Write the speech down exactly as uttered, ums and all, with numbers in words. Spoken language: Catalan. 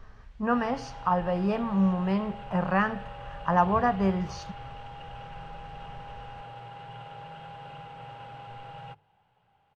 Només el veiem un moment errant a la vora dels